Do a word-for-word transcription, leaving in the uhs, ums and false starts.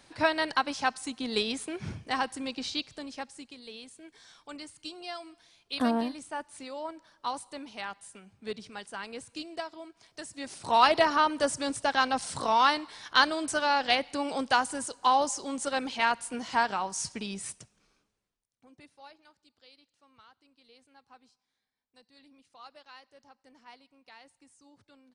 können, aber ich habe sie gelesen. Er hat sie mir geschickt und ich habe sie gelesen. Und es ging ja um Evangelisation aus dem Herzen, würde ich mal sagen. Es ging darum, dass wir Freude haben, dass wir uns daran erfreuen, an unserer Rettung und dass es aus unserem Herzen herausfließt. Und bevor ich noch die Predigt von Martin gelesen habe, habe ich natürlich mich vorbereitet, habe den Heiligen Geist gesucht und